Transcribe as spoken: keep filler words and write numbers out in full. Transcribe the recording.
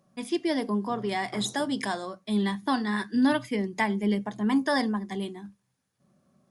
El municipio de Concordia está ubicado en la zona noroccidental del departamento del Magdalena.